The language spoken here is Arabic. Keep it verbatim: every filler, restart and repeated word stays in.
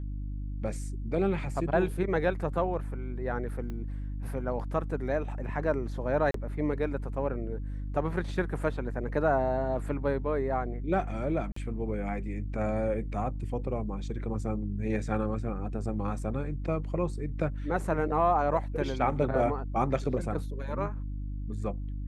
بس ده اللي انا طب هل حسيته. في مجال تطور في ال... يعني في ال... في لو اخترت اللي هي الح- الحاجة الصغيرة هيبقى في مجال للتطور ان طب افرض الشركة فشلت انا كده في الباي باي يعني. لا لا، مش في البابايا عادي. انت انت قعدت فتره مع شركه مثلا، هي سنه مثلا، قعدت مثلا معاها سنه، انت خلاص انت مثلا اه رحت مش لل... عندك بقى، بقى عندك خبره للشركة سنه، فاهمني؟ الصغيرة. بالظبط.